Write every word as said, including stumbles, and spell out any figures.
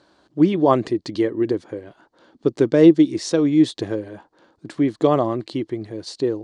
We wanted to get rid of her, but the baby is so used to her that we've gone on keeping her still.